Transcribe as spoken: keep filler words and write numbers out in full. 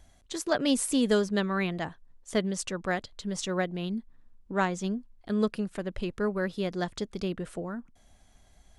"Just let me see those memoranda," said Mister Brett to Mister Redmain, rising and looking for the paper where he had left it the day before.